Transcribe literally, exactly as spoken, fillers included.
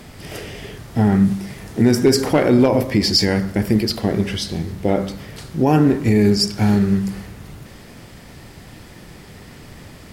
Um, and there's there's quite a lot of pieces here. I, I think it's quite interesting. But one is um,